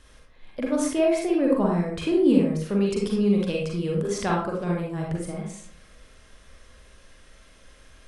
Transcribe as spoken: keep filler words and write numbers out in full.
It will scarcely require two years for me to communicate to you the stock of learning I possess.